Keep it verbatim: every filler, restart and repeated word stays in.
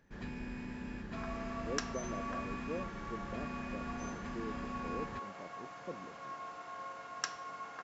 Seltsamerweise sind das das Anstehen des Boot und das ist verwirrend.